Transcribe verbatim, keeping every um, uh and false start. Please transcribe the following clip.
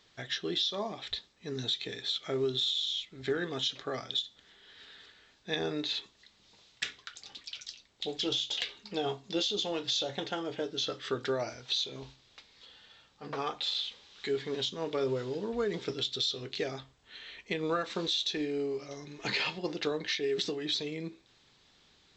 actually soft in this case. I was very much surprised. And we'll just, now this is only the second time I've had this up for a drive, so I'm not goofing this. No, by the way, while we're waiting for this to soak, yeah, in reference to um, a couple of the drunk shaves that we've seen